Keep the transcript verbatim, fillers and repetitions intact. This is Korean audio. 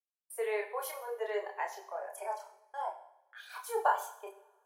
를 보신 분들은 아실 거예요. 제가 정말 아주 맛있게